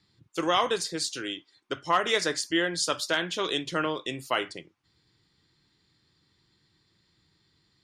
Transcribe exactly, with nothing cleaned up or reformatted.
Throughout its history, the party has experienced substantial internal infighting.